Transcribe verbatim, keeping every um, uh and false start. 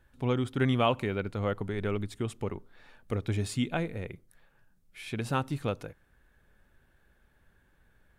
Z pohledu studené války je tady toho jakoby ideologického sporu, protože C I A v šedesátých letech